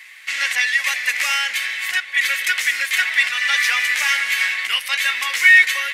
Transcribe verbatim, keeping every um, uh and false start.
I tell you what the plan. Stepping, stepping, stepping on the jump plan. No for them a weak, but